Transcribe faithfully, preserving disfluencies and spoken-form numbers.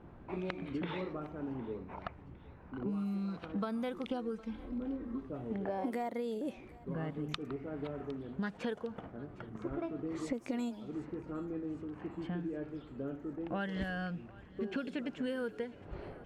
भाषा नहीं बोलता। बंदर को क्या बोलते हैं? गरी। गरी। मच्छर को सिकड़ी। अच्छा। और छोटे छोटे चूहे होते हैं